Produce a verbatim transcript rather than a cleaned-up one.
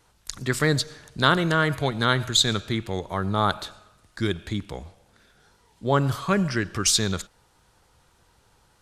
Dear friends, ninety-nine point nine percent of people are not good people. one hundred percent of